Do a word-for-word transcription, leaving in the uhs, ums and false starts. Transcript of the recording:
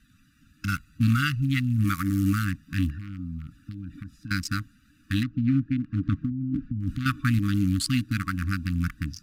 ما هي المعلومات الهامة أو الحساسة التي يمكن أن تكون متاحة لمن يسيطر على هذا المركز؟